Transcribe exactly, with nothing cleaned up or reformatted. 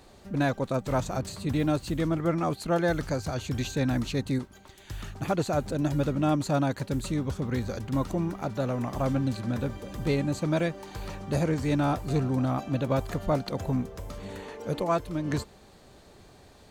بناي قطاطرا ساعات ستوديونا ستوديو ملبورن أستراليا لكساعة شدشتين مشيتيو نحد ساعات نحمد بنا مسانا كتمسيو بخبري زعدمكم عدالونا قرام النزب مدب بين سمرة دحر زينا زلونا مدبات كفالتكم عطوات منقص